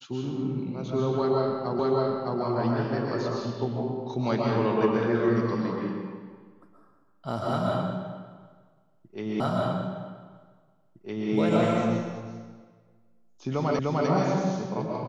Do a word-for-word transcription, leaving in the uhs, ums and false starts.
azul, azul agua, agua, agua marina, es así como, como el color de perrero de Tommy. Ajá. Eh, Ajá. Eh, bueno, si lo manejas, de pronto.